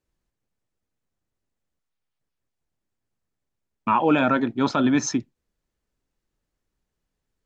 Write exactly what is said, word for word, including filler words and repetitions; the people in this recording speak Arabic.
معقولة يا راجل يوصل لميسي؟